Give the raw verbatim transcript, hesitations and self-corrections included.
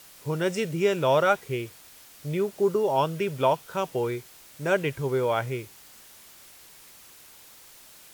हुन जी धीअ लौरा खे न्यू कुडु ऑन दी ब्लाक खां पोइ न ॾिठो वियो आहे।